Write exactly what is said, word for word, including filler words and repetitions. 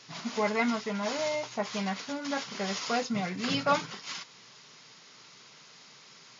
Guardemos de una vez aquí en la funda porque después me olvido.